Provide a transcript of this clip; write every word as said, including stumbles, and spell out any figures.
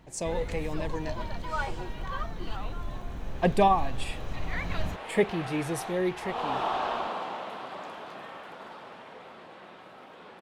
So, okay, you'll never know. A dodge. Tricky, Jesus, very tricky.